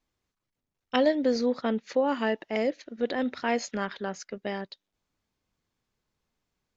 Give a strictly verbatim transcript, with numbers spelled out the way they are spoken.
Allen Besuchern vor halb elf wird ein Preisnachlass gewährt.